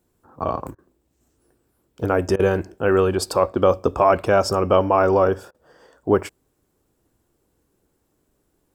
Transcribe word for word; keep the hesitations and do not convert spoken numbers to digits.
Um, and I didn't. I really just talked about the podcast, not about my life, which